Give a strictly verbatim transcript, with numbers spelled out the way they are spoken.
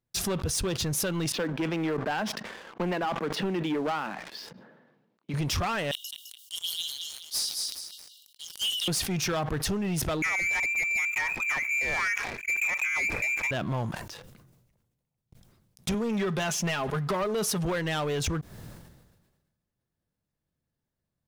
flip a switch and suddenly start giving your best when that opportunity arrives. You can try it. Those future opportunities by that moment. Doing your best now, regardless of where now is.